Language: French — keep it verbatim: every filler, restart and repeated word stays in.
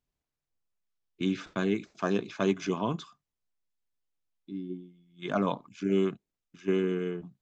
Et il fallait, fallait, il fallait que je rentre. Et, et alors, je, je,